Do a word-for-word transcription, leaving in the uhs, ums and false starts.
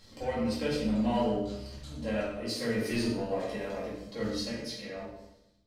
Important, especially in a model that is very visible, like, uh, like a thirty second scale.